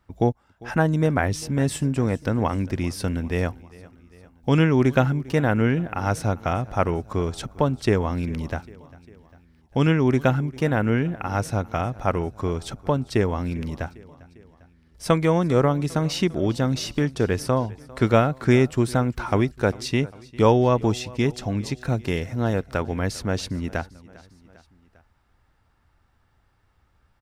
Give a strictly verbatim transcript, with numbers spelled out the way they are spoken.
그리고 하나님의 말씀에 순종했던 왕들이 있었는데요. 오늘 우리가 함께 나눌 아사가 바로 그 첫 번째 왕입니다. 오늘 우리가 함께 나눌 아사가 바로 그 첫 번째 왕입니다. 성경은 열왕기상 십오 장 십일 절에서 그가 그의 조상 다윗같이 여호와 보시기에 정직하게 행하였다고 말씀하십니다.